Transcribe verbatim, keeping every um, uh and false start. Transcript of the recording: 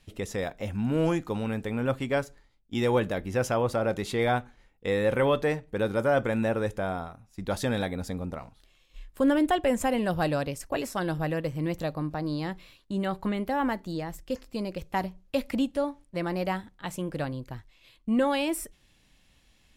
que sea. Es muy común en tecnológicas y de vuelta, quizás a vos ahora te llega eh, de rebote, pero trata de aprender de esta situación en la que nos encontramos. Fundamental pensar en los valores. ¿Cuáles son los valores de nuestra compañía? Y nos comentaba Matías que esto tiene que estar escrito de manera asincrónica. No es